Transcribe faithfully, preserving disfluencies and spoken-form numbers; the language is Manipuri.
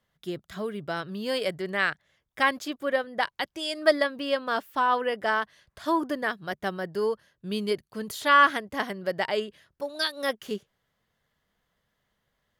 ꯀꯦꯕ ꯊꯧꯔꯤꯕ ꯃꯤꯑꯣꯏ ꯑꯗꯨꯅ ꯀꯥꯟꯆꯤꯄꯨꯔꯝꯗ ꯑꯇꯦꯟꯕ ꯂꯝꯕꯤ ꯑꯃ ꯐꯥꯎꯔꯒ ꯊꯧꯗꯨꯅ ꯃꯇꯝ ꯑꯗꯨ ꯃꯤꯅꯤꯠ ꯀꯨꯟꯊ꯭ꯔꯥ ꯍꯟꯊꯍꯟꯕꯗ ꯑꯩ ꯄꯨꯝꯉꯛ ꯉꯛꯈꯤ ꯫